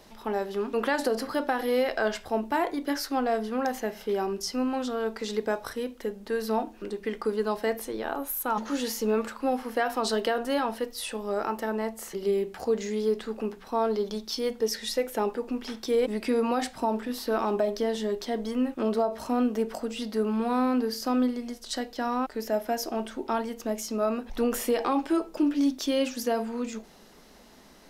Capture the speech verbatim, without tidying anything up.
Je prends l'avion. Donc là je dois tout préparer, euh, je prends pas hyper souvent l'avion, là ça fait un petit moment que je, que je l'ai pas pris, peut-être deux ans, depuis le Covid en fait, il y a ça. Du coup je sais même plus comment faut faire, enfin j'ai regardé en fait sur euh, internet les produits et tout qu'on peut prendre, les liquides, parce que je sais que c'est un peu compliqué, vu que moi je prends en plus un bagage cabine, on doit prendre des produits de moins de cent millilitres chacun, que ça fasse en tout un litre maximum, donc c'est un peu compliqué je vous avoue. Du coup